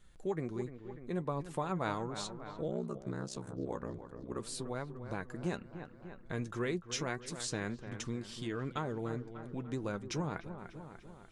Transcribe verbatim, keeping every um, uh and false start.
Accordingly, in about five hours, all that mass of water would have swept back again, and great tracts of sand between here and Ireland would be left dry.